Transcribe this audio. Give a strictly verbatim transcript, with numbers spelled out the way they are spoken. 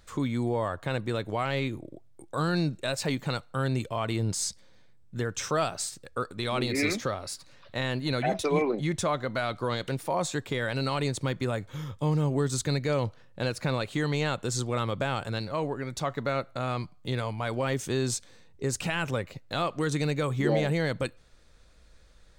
who you are. Kind of be like, why earn, that's how you kind of earn the audience their trust, or the audience's mm-hmm. trust. And, you know, you, you, you talk about growing up in foster care, and an audience might be like, oh no, where's this going to go? And it's kind of like, hear me out. This is what I'm about. And then, oh, we're going to talk about, um, you know, my wife is, is Catholic. Oh, where's it going to go? Hear yeah. me out, hear me out. But